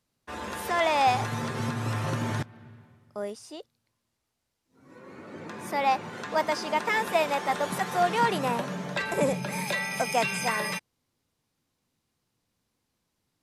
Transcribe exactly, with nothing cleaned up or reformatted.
それおいしい？それ私が丹精練った特撮お料理ね。お客さん